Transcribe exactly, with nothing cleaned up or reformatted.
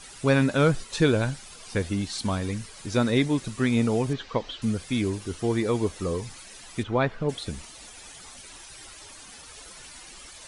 When an earth-tiller, said he, smiling, is unable to bring in all his crops from the field before the overflow, his wife helps him.